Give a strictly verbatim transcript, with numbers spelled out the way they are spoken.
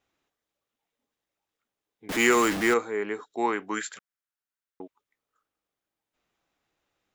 белый бегая легко и быстро вокруг